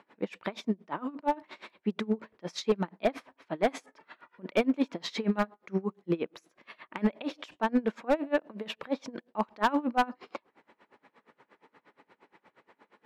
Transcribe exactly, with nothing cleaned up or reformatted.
Wir sprechen darüber, wie du das Schema F verlässt und endlich das Schema Du lebst. Eine echt spannende Folge und wir sprechen auch darüber,